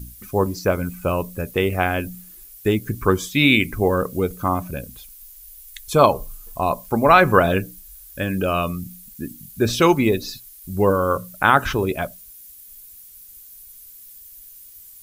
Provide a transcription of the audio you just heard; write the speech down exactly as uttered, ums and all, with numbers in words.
forty-seven felt that they had, they could proceed toward with confidence. So, uh, from what I've read, and um, the, the Soviets were actually at